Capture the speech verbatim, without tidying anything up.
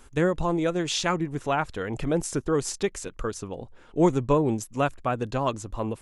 Thereupon the others shouted with laughter and commenced to throw sticks at Perceval, or the bones left by the dogs upon the